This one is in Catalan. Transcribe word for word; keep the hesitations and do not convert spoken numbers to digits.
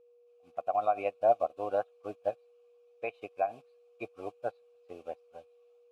Completament la dieta verdures, fruites, peix i crancs i productes silvestres.